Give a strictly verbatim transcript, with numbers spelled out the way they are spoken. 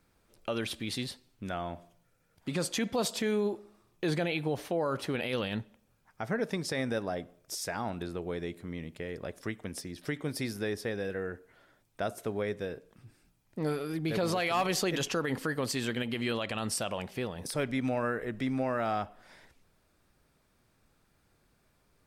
Other species? No. Because two plus two is going to equal four to an alien. I've heard of things saying that, like, sound is the way they communicate, like frequencies. Frequencies, they say that are, that's the way that... Uh, because, like, obviously it, disturbing frequencies are going to give you, like, an unsettling feeling. So it'd be more, it'd be more, uh...